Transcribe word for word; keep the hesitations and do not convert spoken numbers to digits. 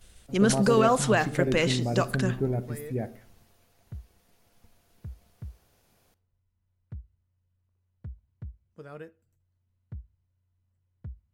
You must go elsewhere for a patient, doctor. Without it,